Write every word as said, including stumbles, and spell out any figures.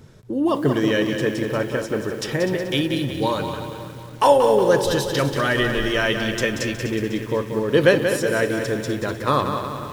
Welcome to the I D ten T podcast number ten eighty-one. Oh, let's just jump right into the I D ten T Community Corkboard events at I D ten T dot com.